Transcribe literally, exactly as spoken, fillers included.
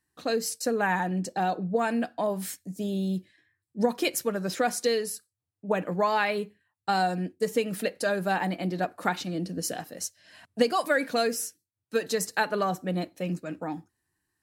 close to land, uh, one of the rockets, one of the thrusters, went awry. Um, the thing flipped over and it ended up crashing into the surface. They got very close, but just at the last minute, things went wrong.